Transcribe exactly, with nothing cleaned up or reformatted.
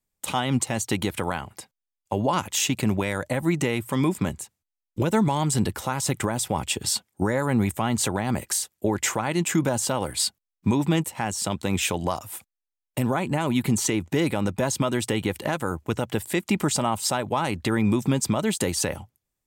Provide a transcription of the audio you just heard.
time-tested gift around. A watch she can wear every day for movement. Whether mom's into classic dress watches, rare and refined ceramics, or tried and true bestsellers, Movement has something she'll love. And right now you can save big on the best Mother's Day gift ever with up to fifty percent off site-wide during Movement's Mother's Day sale.